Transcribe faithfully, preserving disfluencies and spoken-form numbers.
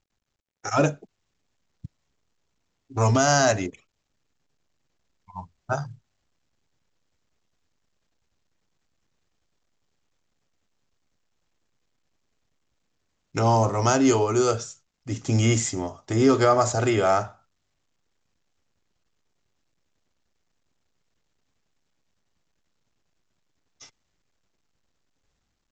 Ahora, Romario. Ah, no, Romario, boludo, es distinguidísimo. Te digo que va más arriba, ¿ah?